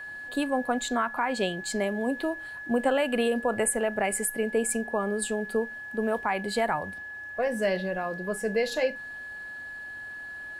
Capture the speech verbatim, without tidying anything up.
que vão continuar com a gente, né? Muito, muita alegria em poder celebrar esses trinta e cinco anos junto do meu pai e do Geraldo. Pois é, Geraldo, você deixa aí